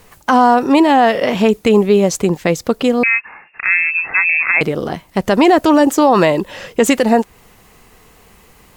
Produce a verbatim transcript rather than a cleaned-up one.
Uh, minä heitin viestin Facebookilla äidille, että minä tulen Suomeen. Ja sitten hän